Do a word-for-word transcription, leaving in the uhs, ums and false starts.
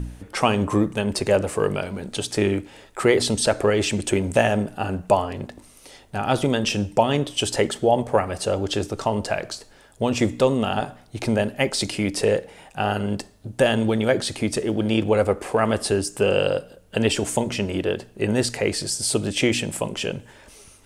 try and group them together for a moment, just to create some separation between them and bind. Now, as we mentioned, bind just takes one parameter, which is the context. Once you've done that, you can then execute it, and then when you execute it, it would need whatever parameters the initial function needed. In this case, it's the substitution function.